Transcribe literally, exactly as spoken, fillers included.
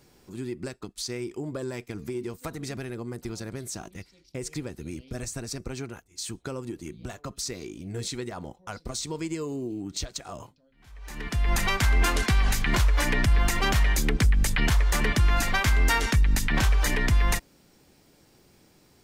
Call of Duty Black Ops sei, un bel like al video, fatemi sapere nei commenti cosa ne pensate e iscrivetevi per restare sempre aggiornati su Call of Duty Black Ops sei. Noi ci vediamo al prossimo video, ciao ciao!